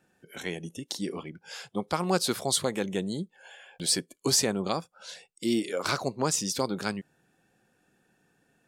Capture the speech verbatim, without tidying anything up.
réalité qui est horrible. Donc parle-moi de ce François Galgani, de cet océanographe, et raconte-moi ces histoires de granules.